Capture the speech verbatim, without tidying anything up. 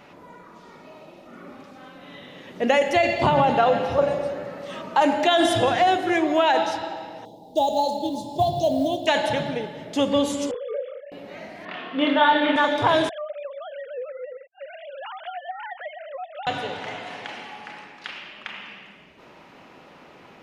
And I take power and authority and cancel every word that has been spoken negatively to those children. Nina, Nina, cancel.